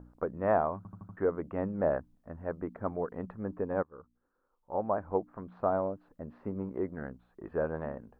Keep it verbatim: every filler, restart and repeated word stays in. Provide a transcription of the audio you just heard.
But now, you have again met and have become more intimate than ever. All my hope from silence and seeming ignorance is at an end.